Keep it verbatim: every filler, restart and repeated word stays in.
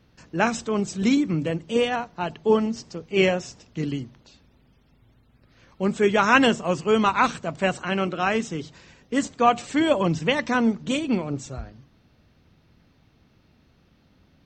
Lasst uns lieben, denn er hat uns zuerst geliebt. Und für Johannes aus Römer acht, ab Vers einunddreißig, ist Gott für uns? Wer kann gegen uns sein?